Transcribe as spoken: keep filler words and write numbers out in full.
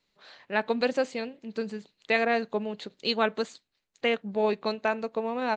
la conversación. Entonces, te agradezco mucho. Igual, pues, te voy contando cómo me va